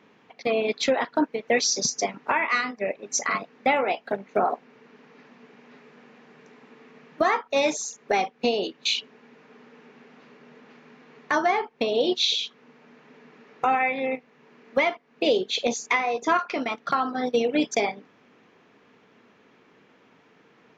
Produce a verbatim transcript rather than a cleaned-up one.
created through a computer system or under its direct control. What is web page? A web page or web page is a document commonly written